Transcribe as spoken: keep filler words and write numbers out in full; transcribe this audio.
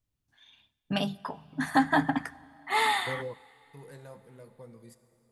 México. Pero tú en la, en la- cuando viste